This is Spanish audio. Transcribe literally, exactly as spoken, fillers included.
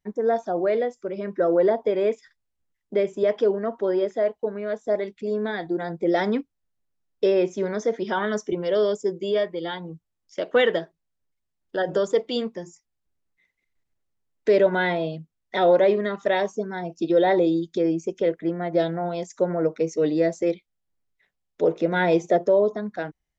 Antes las abuelas, por ejemplo, abuela Teresa, decía que uno podía saber cómo iba a estar el clima durante el año eh, si uno se fijaba en los primeros doce días del año. ¿Se acuerda? Las doce pintas. Pero mae, ahora hay una frase mae, que yo la leí que dice que el clima ya no es como lo que solía ser, porque mae, está todo tan cambiado.